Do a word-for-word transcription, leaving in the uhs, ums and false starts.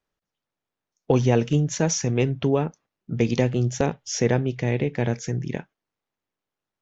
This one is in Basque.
Oihalgintza, zementua, beiragintza, zeramika ere garatzen dira.